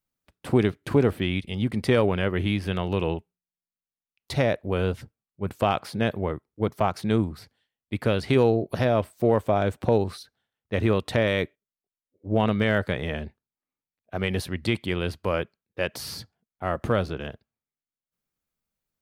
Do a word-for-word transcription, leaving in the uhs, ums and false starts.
Twitter Twitter feed, and you can tell whenever he's in a little tat with with Fox Network, with Fox News, because he'll have four or five posts that he'll tag One America in. I mean, it's ridiculous, but that's our president.